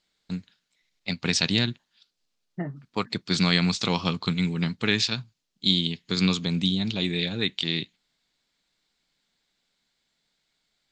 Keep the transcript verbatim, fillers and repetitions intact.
empresarial, porque pues no habíamos trabajado con ninguna empresa y pues nos vendían la idea de que